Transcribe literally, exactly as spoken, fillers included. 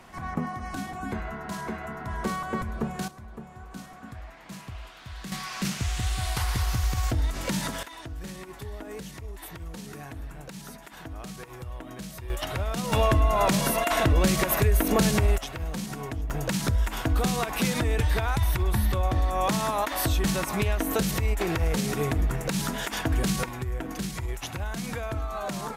Laikas kris mane iš delnų, kol akimirka sustos. Šitas miestas tyliai rinks, krenta lietų iš dangaus.